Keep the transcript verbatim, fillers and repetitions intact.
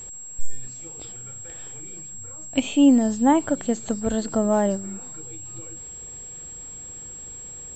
афина знай как я с тобой разговариваю